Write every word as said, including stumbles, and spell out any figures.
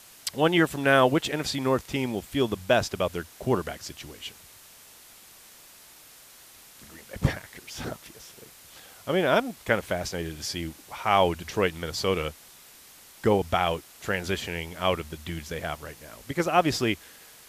One year from now, which N F C North team will feel the best about their quarterback situation? The Green Bay Packers, obviously. I mean, I'm kind of fascinated to see how Detroit and Minnesota go about transitioning out of the dudes they have right now. Because obviously,